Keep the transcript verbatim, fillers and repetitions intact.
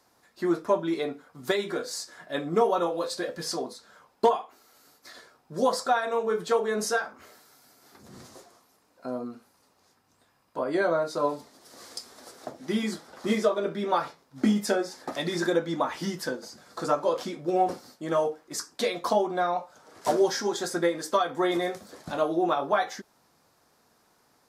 He was probably in Vegas, and no, I don't watch the episodes. But what's going on with Joey and Sam? Um, but yeah, man. So these these are gonna be my beaters, and these are gonna be my heaters, because I've got to keep warm. You know, it's getting cold now. I wore shorts yesterday and it started raining, and I wore my white shoes.